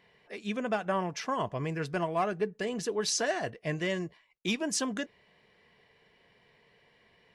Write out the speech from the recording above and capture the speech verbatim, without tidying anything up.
even about Donald Trump. I mean, there's been a lot of good things that were said, and then even some good